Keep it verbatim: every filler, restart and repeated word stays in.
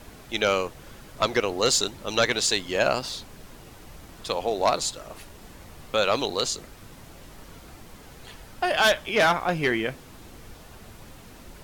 you know, I'm going to listen. I'm not going to say yes to a whole lot of stuff, but I'm going to listen. I, I, yeah, I hear you.